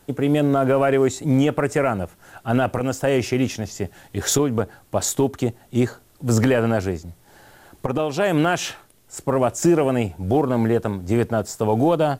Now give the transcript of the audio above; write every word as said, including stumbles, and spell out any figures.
Непременно оговариваюсь не про тиранов, а про настоящие личности, их судьбы, поступки, их взгляды на жизнь. Продолжаем наш спровоцированный бурным летом девятнадцатого года